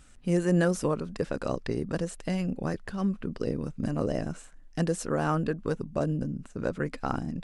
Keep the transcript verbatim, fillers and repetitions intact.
He is in no sort of difficulty, but is staying quite comfortably with Menelaus, and is surrounded with abundance of every kind.